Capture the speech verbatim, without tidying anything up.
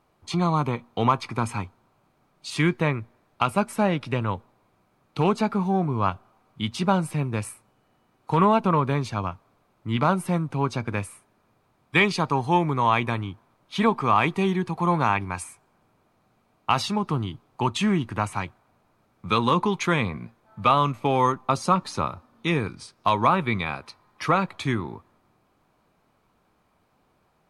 内側でお待ちください。終点浅草駅での到着ホームはいちばん線です。この後の電車はにばん線到着です。電車とホームの間に広く空いているところがあります。足元にご注意ください。The local train bound for Asakusa is arriving at track two.